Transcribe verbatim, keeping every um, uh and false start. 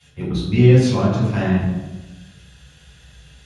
It was mere sleight of hand.